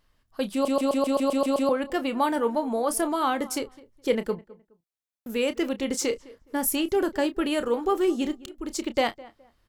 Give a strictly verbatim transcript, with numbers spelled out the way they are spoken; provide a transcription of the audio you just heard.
ஐயோ! ஒழுக்க விமானம் ரொம்ப மோசமா ஆடுச்சு. எனக்கு வேர்த்து விட்டுடுச்சு. நான் சீட்டோட கைப்பிடிய ரொம்பவே இறுக்கி பிடிச்சுக்கிட்டேன்.